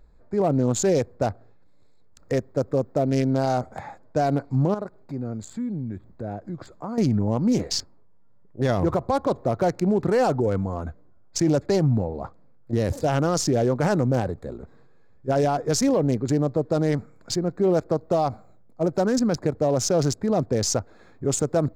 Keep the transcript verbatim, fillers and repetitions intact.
Tilanne on se, että, että tota niin, tämän markkinan synnyttää yksi ainoa mies, Joo. joka pakottaa kaikki muut reagoimaan sillä temmolla yes. tähän asiaan, jonka hän on määritellyt. Ja, ja, ja silloin niin, siinä, on, tota, niin, siinä on kyllä, tota, aletaan ensimmäistä kertaa olla sellaisessa tilanteessa, jossa tämän